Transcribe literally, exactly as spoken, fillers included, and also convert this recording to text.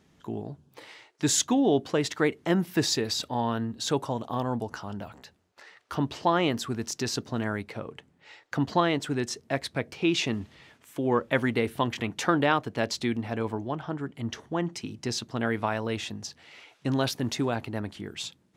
school, the school placed great emphasis on so-called honorable conduct, compliance with its disciplinary code, compliance with its expectation for everyday functioning. Turned out that that student had over one hundred twenty disciplinary violations in less than two academic years.